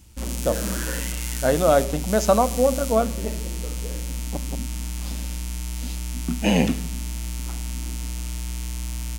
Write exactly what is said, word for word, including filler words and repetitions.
Então, aí, aí tem que começar numa conta agora.